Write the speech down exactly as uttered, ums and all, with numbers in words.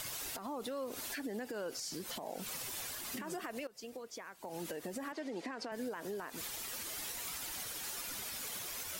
然后我就看着那个石头，它是还没有经过加工的，可是它就是你看得出来是蓝蓝。